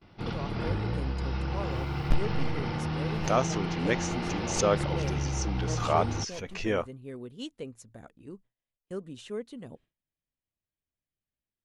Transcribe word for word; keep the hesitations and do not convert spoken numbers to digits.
Das und nächsten Dienstag auf der Sitzung des Rates Verkehr.